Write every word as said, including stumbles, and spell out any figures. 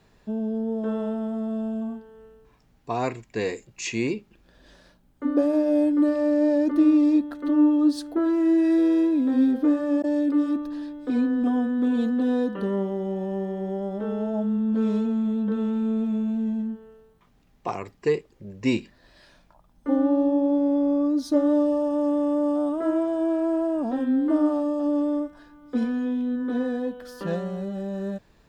Parte C. Benedictus qui venit in nomine Domini. Parte D. Hosanna in excelsis.